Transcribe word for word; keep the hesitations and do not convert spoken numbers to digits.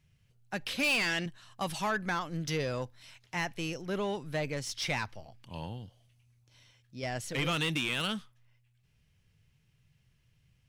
a can of hard Mountain Dew at the Little Vegas Chapel. Oh. Yes. Avon, was- Indiana?